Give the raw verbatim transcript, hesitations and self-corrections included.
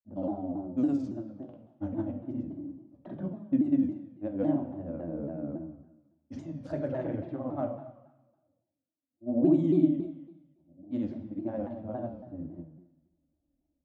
dans c'est très caricatural. Oui, il est caricatural.